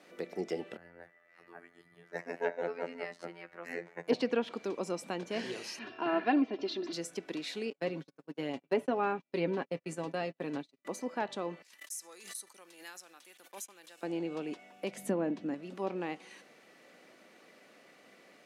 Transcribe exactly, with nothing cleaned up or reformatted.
Pekný deň prajeme. Dovidenia. Dovidenia ešte nie, prosím. Ešte trošku tu zostaňte. A veľmi sa teším, že ste prišli. Verím, že to bude veselá, príjemná epizóda aj pre našich poslucháčov. Svoj súkromný názor na tieto posledné džabaniny boli excelentné, výborné.